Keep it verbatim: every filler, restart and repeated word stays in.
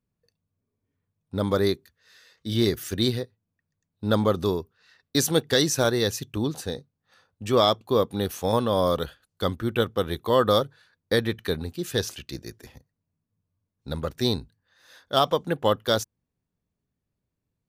Number ایک، یہ free ہے۔ نمبر دو، اس میں کئی سارے ایسے ٹولز ہیں جو آپ کو اپنے فون اور کمپیوٹر پر ریکارڈ اور ایڈٹ کرنے کی فیسلٹی دیتے ہیں۔ نمبر تین، آپ اپنے پوڈ کاسٹ